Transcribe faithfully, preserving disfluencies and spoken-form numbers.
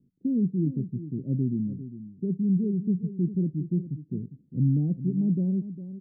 truly see your Christmas tree other than you. So if you enjoy your Christmas tree, put up your Christmas tree. And that's what my daughter